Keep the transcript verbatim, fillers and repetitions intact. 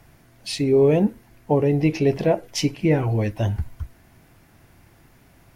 Zioen oraindik letra txikiagoetan.